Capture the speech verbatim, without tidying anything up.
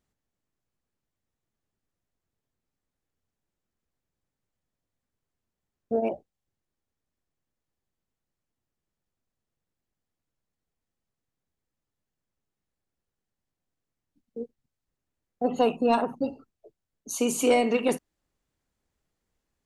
Me- Efectivamente, sí, sí, sí, Enrique,